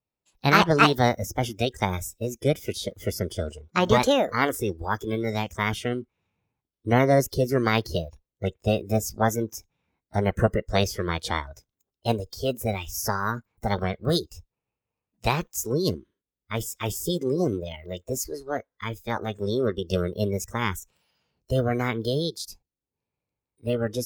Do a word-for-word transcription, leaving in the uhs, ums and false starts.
And I, I believe I, a, a special day class is good for ch- for some children. I do, but too. Honestly, walking into that classroom, none of those kids were my kid. Like, they, this wasn't an appropriate place for my child. And the kids that I saw, that I went, wait, that's Liam. I, I see Liam there. Like, this was what I felt like Liam would be doing in this class. They were not engaged. They were just